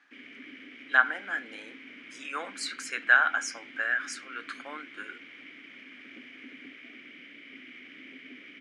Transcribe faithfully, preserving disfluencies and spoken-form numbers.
La même année, Guillaume succéda à son père sur le trône de